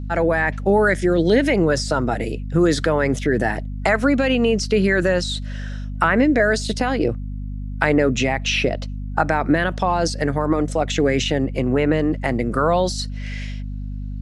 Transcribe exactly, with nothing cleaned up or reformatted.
out of whack, or if you're living with somebody who is going through that. Everybody needs to hear this. I'm embarrassed to tell you, I know jack shit about menopause and hormone fluctuation in women and in girls.